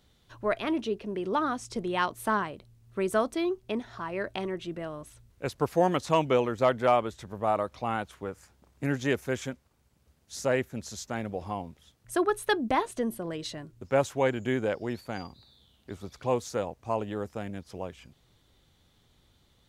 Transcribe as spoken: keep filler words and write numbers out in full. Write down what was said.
where energy can be lost to the outside, resulting in higher energy bills. As Performance Home Builders, our job is to provide our clients with energy efficient, safe, and sustainable homes. So what's the best insulation? The best way to do that, we've found, is with closed cell polyurethane insulation.